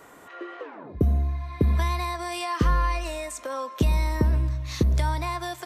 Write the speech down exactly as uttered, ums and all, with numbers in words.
Whenever your heart is broken, don't ever